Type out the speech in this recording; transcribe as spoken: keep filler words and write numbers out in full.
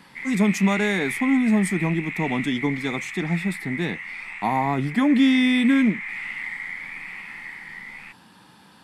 전 주말에 손흥민 선수 경기부터 먼저 이건 기자가 취재를 하셨을 텐데 아, 이 경기는